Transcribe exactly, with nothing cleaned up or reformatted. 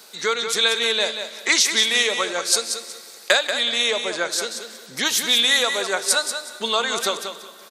görüntüleriyle işbirliği yapacaksın, el birliği yapacaksın, güç birliği yapacaksın, bunları yutalım.